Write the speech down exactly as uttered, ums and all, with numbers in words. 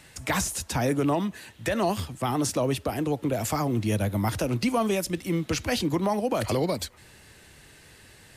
Gast teilgenommen. Dennoch waren es, glaube ich, beeindruckende Erfahrungen, die er da gemacht hat. Und die wollen wir jetzt mit ihm besprechen. Guten Morgen, Robert. Hallo, Robert.